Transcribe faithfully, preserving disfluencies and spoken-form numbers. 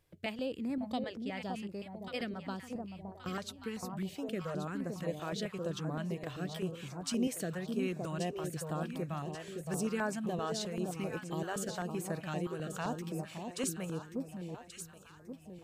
पहले इन्हें मुकम्मल किया जा सके। इरम अब्बासी। आज प्रेस ब्रीफिंग के दौरान दफ्तर ख़ारजा के तर्जुमान ने कहा कि चीनी सदर के दौरे पाकिस्तान के बाद वज़ीर आज़म नवाज शरीफ ने एक आला सतह की सरकारी मुलाकात की जिसमें ये